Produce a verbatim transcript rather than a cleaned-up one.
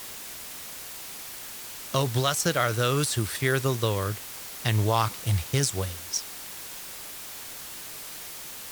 Oh, blessed are those who fear the Lord and walk in his ways.